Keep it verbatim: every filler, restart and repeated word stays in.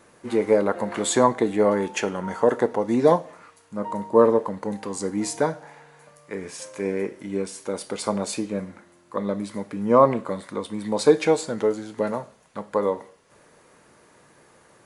Llegué a la conclusión que yo he hecho lo mejor que he podido, no concuerdo con puntos de vista, este, y estas personas siguen con la misma opinión y con los mismos hechos, entonces bueno, no puedo